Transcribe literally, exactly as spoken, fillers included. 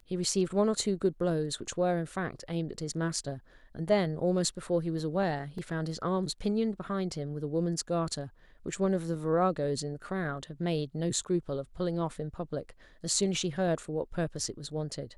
He received one or two good blows which were in fact aimed at his master, and then, almost before he was aware, he found his arms pinioned behind him with a woman's garter, which one of the viragos in the crowd had made no scruple of pulling off in public as soon as she heard for what purpose it was wanted.